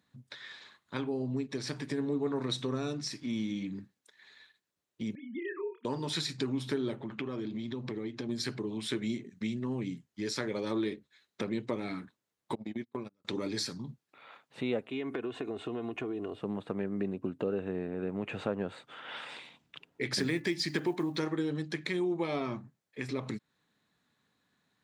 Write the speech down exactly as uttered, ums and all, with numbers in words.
Algo muy interesante, tiene muy buenos restaurantes y, y villero, ¿no? No sé si te gusta la cultura del vino, pero ahí también se produce vi- vino y, y es agradable también para convivir con la naturaleza, ¿no? Sí, aquí en Perú se consume mucho vino, somos también vinicultores de, de muchos años. Excelente. Y si te puedo preguntar brevemente, ¿qué uva es la principal?